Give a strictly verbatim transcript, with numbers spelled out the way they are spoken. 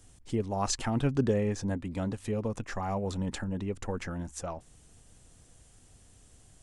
He had lost count of the days and had begun to feel that the trial was an eternity of torture in itself.